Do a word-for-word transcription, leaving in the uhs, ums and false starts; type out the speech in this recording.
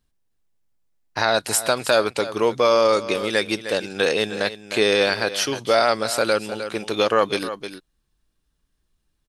هتستمتع بتجربة جميلة جدا، لأنك هتشوف بقى مثلا ممكن تجرب